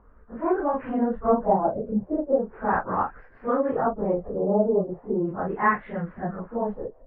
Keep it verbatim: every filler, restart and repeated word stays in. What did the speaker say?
Before the volcanoes broke out, it consisted of trap rocks, slowly upraised to the level of the sea by the action of central forces.